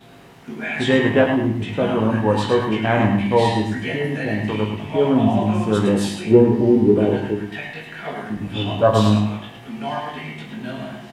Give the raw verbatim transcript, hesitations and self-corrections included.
Today, the Deputy Federal Envoy Kofi Annan called this campaign sort of a killings in service. Young food without a protective cover of government. From Normandy to Manila.